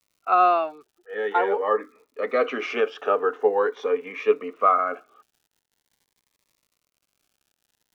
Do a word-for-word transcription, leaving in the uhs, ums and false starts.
Um. Yeah, yeah. I w- I've already. I got your shifts covered for it, so you should be fine.